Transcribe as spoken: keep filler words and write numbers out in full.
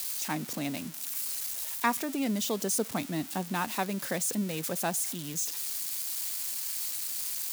time planning. After the initial disappointment of not having Chris and Maeve with us eased,